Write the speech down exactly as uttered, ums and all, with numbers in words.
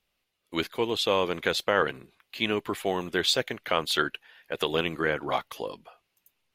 With Kolosov and Kasparin, Kino performed their second concert at the Leningrad Rock Club.